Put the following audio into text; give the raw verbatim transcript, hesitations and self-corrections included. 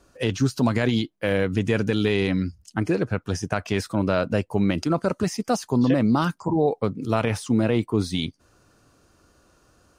è giusto magari eh, vedere delle anche delle perplessità che escono da, dai commenti. Una perplessità secondo sì. me macro la riassumerei così: